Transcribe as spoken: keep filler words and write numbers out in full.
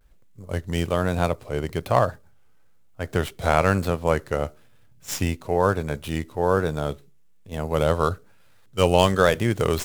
like me learning how to play the guitar. Like there's patterns of like a C chord and a G chord and a, you know, whatever. The longer I do those,